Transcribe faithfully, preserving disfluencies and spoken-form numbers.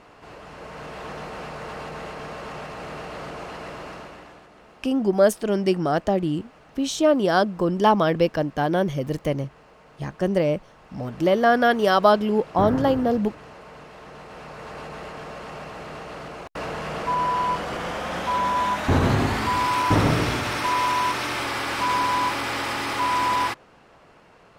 Booking ಗುಮಾಸ್ತರೊಂದಿಗ್ ಮಾತಾಡಿ ವಿಷ್ಯನ್ ಯಾಕ್ ಗೊಂದ್ಲ ಮಾಡ್ಬೇಕಂತ ನಾನ್ ಹೆದರ್ತೆನೆ. ಯಾಕಂದ್ರೆ ಮೊದ್ಲೆಲ್ಲ ನಾನ್ ಯಾವಾಗ್ಲೂ ಆನ್ಲೈನ್ನಲ್ ಬುಕ್